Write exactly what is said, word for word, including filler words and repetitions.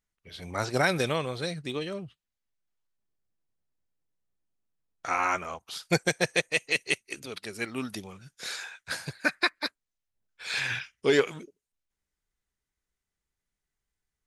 Es el más grande, ¿no? No sé, digo yo. Ah, no, pues. Porque es el último, ¿no? Oye,